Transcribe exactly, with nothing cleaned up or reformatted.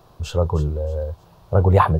مش رجل رجل يحمد